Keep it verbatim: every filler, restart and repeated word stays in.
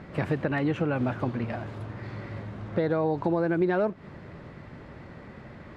que afectan a ellos son las más complicadas. Pero como denominador